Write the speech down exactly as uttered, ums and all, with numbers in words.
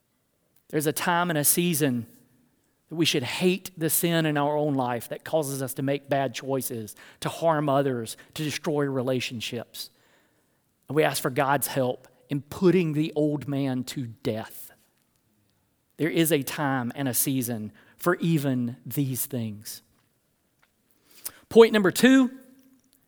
There's a time and a season that we should hate the sin in our own life that causes us to make bad choices, to harm others, to destroy relationships. And we ask for God's help in putting the old man to death. There is a time and a season for even these things. Point number two,